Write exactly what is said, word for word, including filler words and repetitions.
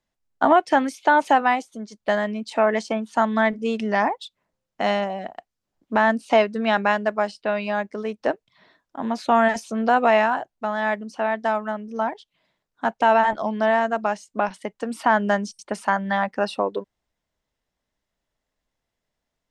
Ama tanışsan seversin cidden. Hani hiç öyle şey insanlar değiller. Ee, Ben sevdim yani, ben de başta ön yargılıydım. Ama sonrasında bayağı bana yardımsever davrandılar. Hatta ben onlara da bahs- bahsettim senden, işte seninle arkadaş olduğum